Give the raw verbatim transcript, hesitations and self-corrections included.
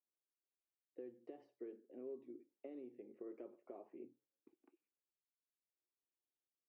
They're desperate and will do anything for a cup of coffee.